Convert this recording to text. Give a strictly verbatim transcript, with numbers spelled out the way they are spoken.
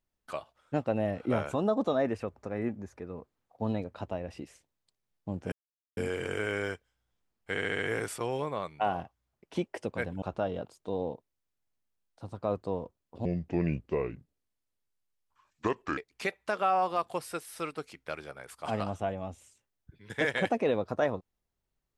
か。なんかね、いや、はそんなことないでしょとか言うんですけど、骨が硬いらしいです。本当に。い。えー、えー、そうなんだ。はい。キックとかえ、でも硬いやつと戦うと、本当に痛い。だって、蹴った側が骨折するときってあるじゃないですか。あります、あります。ねだって硬ければ硬いほど